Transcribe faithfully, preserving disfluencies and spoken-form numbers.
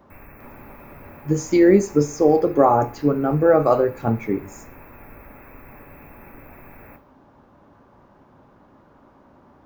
The series was sold abroad to a number of other countries.